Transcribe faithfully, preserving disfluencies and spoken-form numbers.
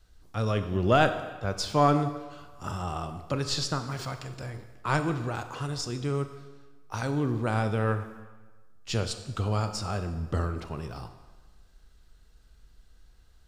I like roulette. That's fun. Um, but it's just not my fucking thing. I would ra- honestly, dude, I would rather just go outside and burn twenty dollars.